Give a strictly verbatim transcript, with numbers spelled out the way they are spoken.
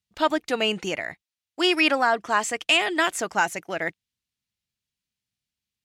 Public Domain Theater. We read aloud classic and not-so-classic literature.